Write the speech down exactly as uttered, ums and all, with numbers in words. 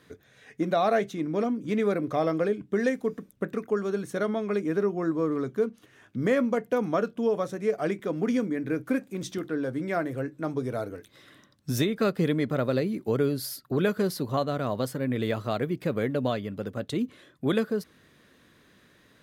இந்த ஆராய்ச்சியின் மூலம் இனிவரும் காலங்களில் பிள்ளை பெற்றுக்கொள்வதில் சிரமங்களை எதிர்கொள்பவர்களுக்கு மேம்பட்ட மருத்துவ வசதியை அளிக்க முடியும் என்று கிரிக் இன்ஸ்டிடியூட்டில் உள்ள விஞ்ஞானிகள் நம்புகிறார்கள். ஜீகா கிருமி பரவலை ஒரு உலக சுகாதார அவசர நிலையாக அறிவிக்க வேண்டுமா என்பது பற்றி உலக